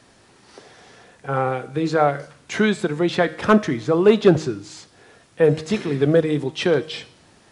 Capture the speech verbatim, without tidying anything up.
Uh, these are truths that have reshaped countries, allegiances, and particularly the medieval church.